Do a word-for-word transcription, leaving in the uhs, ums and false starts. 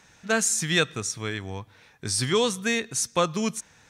до света своего, звезды спадут